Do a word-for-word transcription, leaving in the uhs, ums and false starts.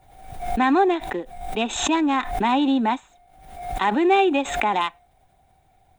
まもなく列車が参ります。危ないですから。